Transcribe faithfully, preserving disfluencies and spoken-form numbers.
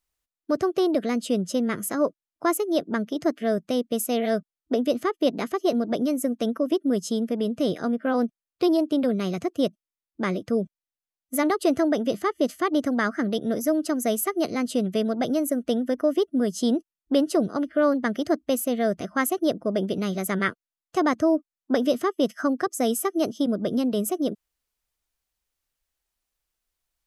Một thông tin được lan truyền trên mạng xã hội, qua xét nghiệm bằng kỹ thuật rờ tê pê xê rờ, Bệnh viện Pháp Việt đã phát hiện một bệnh nhân dương tính covid mười chín với biến thể Omicron. Tuy nhiên tin đồn này là thất thiệt. Bà Lệ Thu, Giám đốc truyền thông Bệnh viện Pháp Việt phát đi thông báo khẳng định nội dung trong giấy xác nhận lan truyền về một bệnh nhân dương tính với covid mười chín, biến chủng Omicron bằng kỹ thuật pê xê rờ tại khoa xét nghiệm của bệnh viện này là giả mạo. Theo bà Thu, Bệnh viện Pháp Việt không cấp giấy xác nhận khi một bệnh nhân đến xét nghiệm.